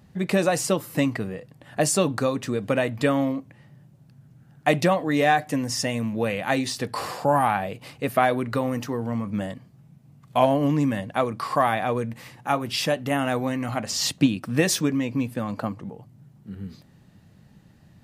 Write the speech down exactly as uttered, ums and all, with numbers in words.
Because I still think of it. I still go to it, but I don't I don't react in the same way. I used to cry if I would go into a room of men. Only men. I would cry. I would I would shut down. I wouldn't know how to speak. This would make me feel uncomfortable. Mm-hmm.